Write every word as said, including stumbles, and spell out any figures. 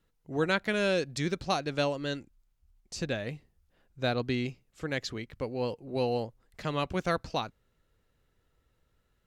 we're not going to do the plot development today. That'll be for next week, but we'll we'll come up with our plot.